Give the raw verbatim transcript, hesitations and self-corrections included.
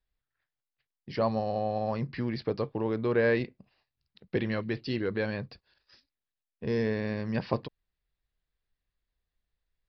diciamo, in più rispetto a quello che dovrei, per i miei obiettivi ovviamente. E mi ha fatto